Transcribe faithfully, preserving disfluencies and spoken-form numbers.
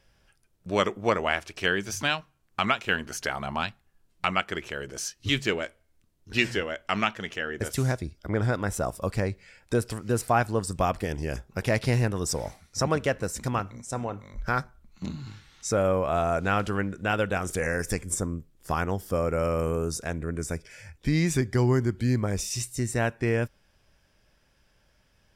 What, what, do I have to carry this now? I'm not carrying this down, am I? I'm not going to carry this. You do it. You do it. I'm not going to carry this. It's too heavy. I'm going to hurt myself, okay? There's th- there's five loaves of babka in here. Okay, I can't handle this all. Someone get this. Come on. Someone. Huh? So uh, now Dorinda, now they're downstairs taking some final photos. And Dorinda's like, these are going to be my sisters out there.